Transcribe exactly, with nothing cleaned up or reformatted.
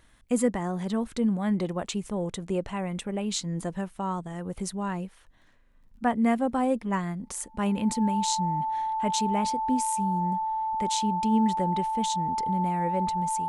Isabel had often wondered what she thought of the apparent relations of her father with his wife, but never by a glance, by an intimation, had she let it be seen that she deemed them deficient in an air of intimacy.